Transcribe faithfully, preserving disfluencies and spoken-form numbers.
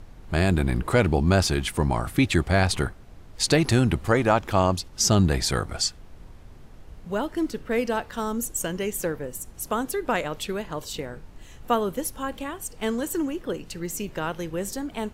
and an incredible message from our feature pastor. Stay tuned to Pray dot com's Sunday service. Welcome to Pray dot com's Sunday service, sponsored by Altrua HealthShare. Follow this podcast and listen weekly to receive godly wisdom and